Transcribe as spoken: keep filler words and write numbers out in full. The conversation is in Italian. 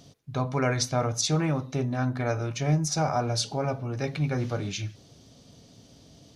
Dopo la Restaurazione ottenne anche la docenza alla Scuola Politecnica di Parigi.